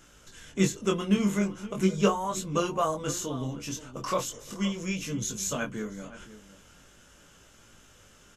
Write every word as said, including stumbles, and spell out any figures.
is the maneuvering of the Yars mobile missile launchers across three regions of Siberia.